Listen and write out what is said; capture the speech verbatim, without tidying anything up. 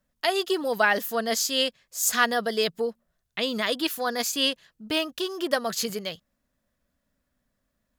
ꯑꯩꯒꯤ mobile phone ꯑꯁꯤ ꯁꯥꯟꯅꯕ ꯂꯦꯞꯄꯨ꯫ ꯑꯩꯅ ꯑꯩꯒꯤ ꯐꯣꯟ ꯑꯁꯤ ꯕꯦꯡꯀꯤꯡꯒꯤꯗꯃꯛ ꯁꯤꯖꯤꯟꯅꯩ꯫